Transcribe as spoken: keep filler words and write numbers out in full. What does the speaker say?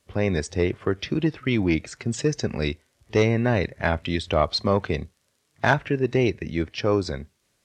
playing this tape for two to three weeks consistently, day and night, after you stop smoking, after the date that you have chosen.